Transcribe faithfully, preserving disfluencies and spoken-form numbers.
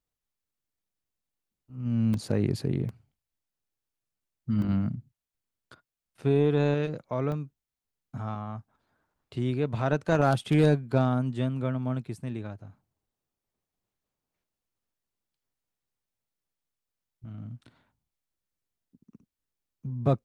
हम्म, सही है सही है। हम्म। फिर है ओलम हाँ, ठीक है। भारत का राष्ट्रीय गान जन गण मन किसने लिखा था? हम्म।